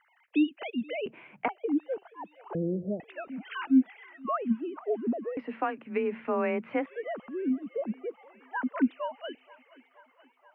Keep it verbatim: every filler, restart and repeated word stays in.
Så folk vil få uh, testet.